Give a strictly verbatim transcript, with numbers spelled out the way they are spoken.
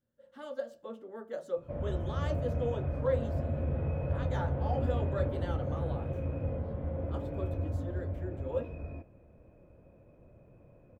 How's that supposed to work out? So when life is going crazy, I got all hell breaking out in my life, I'm supposed to consider it pure joy?